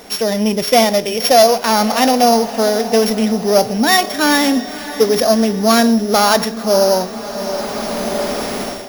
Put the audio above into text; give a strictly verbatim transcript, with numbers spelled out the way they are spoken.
during the sanity. So um, I don't know, for those of you who grew up in my time, there was only one logical